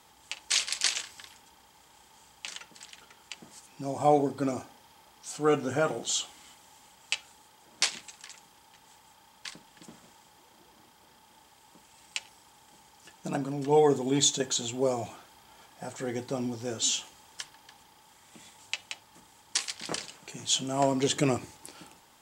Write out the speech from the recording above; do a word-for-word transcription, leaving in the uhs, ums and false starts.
Know how we're going to thread the heddles. Then I'm going to lower the leaf sticks as well after I get done with this. Okay, so now I'm just going to